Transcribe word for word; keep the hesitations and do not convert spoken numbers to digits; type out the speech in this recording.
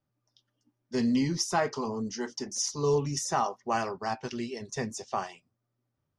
The new cyclone drifted slowly south while rapidly intensifying.